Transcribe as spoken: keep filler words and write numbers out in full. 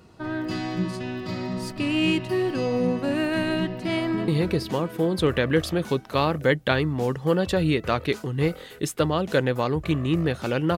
है कि स्मार्टफोन्स और टैबलेट्स में खुदकार बेड टाइम मोड होना चाहिए ताकि उन्हें इस्तेमाल करने वालों की नींद में खलल ना